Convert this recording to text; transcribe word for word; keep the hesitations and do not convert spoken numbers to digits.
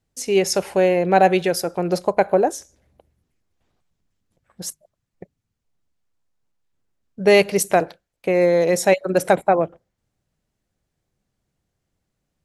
Sí, eso fue maravilloso, con dos Coca-Colas pues, de cristal, que es ahí donde está el sabor.